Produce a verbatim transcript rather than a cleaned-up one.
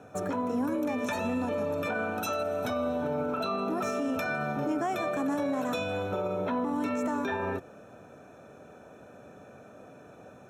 作って読んだりするのだと。もし願いが叶うならもう一度